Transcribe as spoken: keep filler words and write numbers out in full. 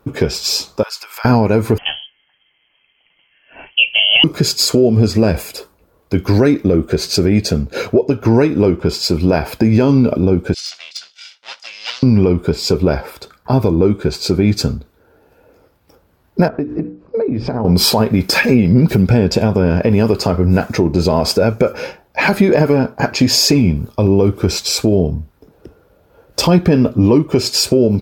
Locusts. That's devoured everything. The locust swarm has left. The great locusts have eaten. What the great locusts have left, the young locusts have eaten. What the young locusts have left, other locusts have eaten. Now, it, it may sound slightly tame compared to other any other type of natural disaster, but have you ever actually seen a locust swarm? Type in locust swarm